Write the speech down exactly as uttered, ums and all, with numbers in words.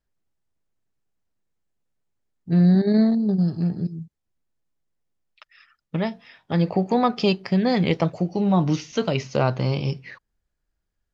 음, 음, 음. 그래? 아니, 고구마 케이크는 일단 고구마 무스가 있어야 돼.